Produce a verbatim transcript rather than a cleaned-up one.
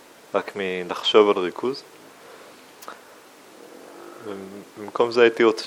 רק מלחשוב על ריכוז. במקום זה הייתי רוצה